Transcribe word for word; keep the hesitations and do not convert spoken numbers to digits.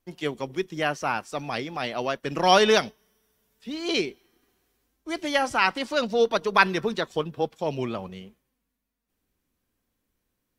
เกี่ยวกับวิทยาศาสตร์สมัยใหม่เอาไว้เป็นร้อยเรื่องที่วิทยาศาสตร์ที่เฟื่องฟูปัจจุบันเนี่ยเพิ่งจะค้นพบข้อมูลเหล่านี้